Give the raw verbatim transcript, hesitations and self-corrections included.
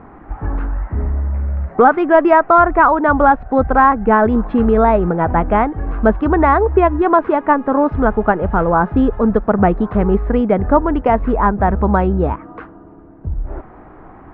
Pelatih Gladiator K U enam belas Putra Galih Cimilai mengatakan, meski menang, pihaknya masih akan terus melakukan evaluasi untuk perbaiki chemistry dan komunikasi antar pemainnya.